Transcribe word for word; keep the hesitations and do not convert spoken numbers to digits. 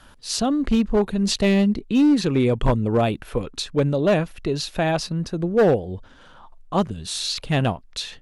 Some people can stand easily upon the right foot when the left is fastened to the wall. Others cannot.